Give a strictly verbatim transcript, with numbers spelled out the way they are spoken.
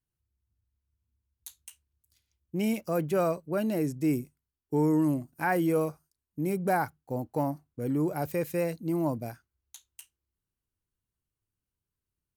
Ní ọjọ́ Wednesday, oòrùn á yọ nígbà kọ̀ọ̀kan pẹ̀lú afẹ́fẹ́ níwọ̀nba.